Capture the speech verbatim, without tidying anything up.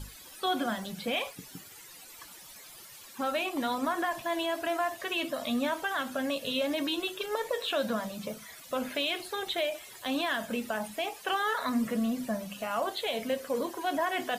શોધવાની છે। હવે નવમા દાખલાની આપણે વાત કરીએ તો અહીંયા પણ આપણને એ અને બીની કિંમત જ શોધવાની છે, પણ ફેર શું છે, અહીંયા આપણી પાસે ત્રણ અંકની સંખ્યાઓ છે એટલે થોડુંક વધારે